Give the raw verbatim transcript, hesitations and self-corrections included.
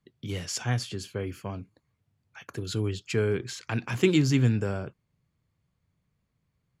Yeah, science was just very fun. Like there was always jokes, and I think it was even the